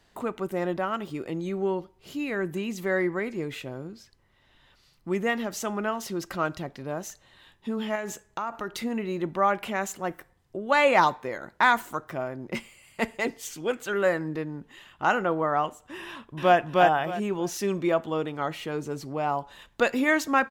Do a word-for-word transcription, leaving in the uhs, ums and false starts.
Equip with Anna Donahue, and you will hear these very radio shows. We then have someone else who has contacted us who has opportunity to broadcast like way out there, Africa and, and Switzerland and I don't know where else, but, but, uh, but he will soon be uploading our shows as well. But here's my